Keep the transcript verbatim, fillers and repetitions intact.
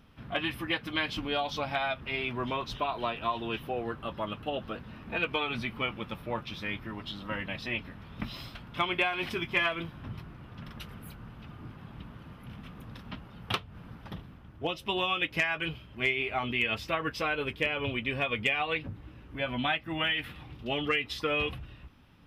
I did forget to mention we also have a remote spotlight all the way forward up on the pulpit, and the boat is equipped with the Fortress anchor, which is a very nice anchor. Coming down into the cabin, once below in the cabin, we on the uh, starboard side of the cabin, we do have a galley. We have a microwave, one range stove,